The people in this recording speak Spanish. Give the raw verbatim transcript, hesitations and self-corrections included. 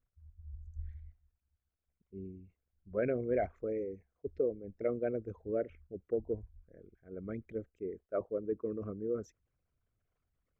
Y bueno, mira, fue justo me entraron ganas de jugar un poco al- a la Minecraft que estaba jugando ahí con unos amigos, así